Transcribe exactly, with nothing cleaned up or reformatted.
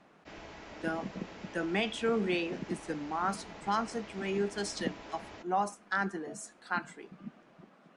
The, the Metro Rail is the mass transit rail system of Los Angeles County.